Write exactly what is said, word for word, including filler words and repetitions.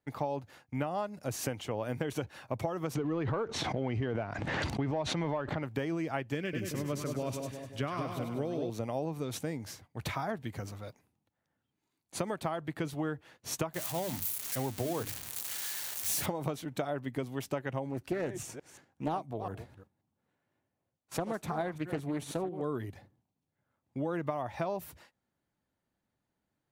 called non-essential, and there's a, a part of us that really hurts when we hear that. We've lost some of our kind of daily identity. Some of us have lost jobs and roles and all of those things. We're tired because of it. Some are tired because we're stuck at home and we're bored. Some of us are tired because we're stuck at home with kids, not bored. Some are tired because we're so worried, worried about our health,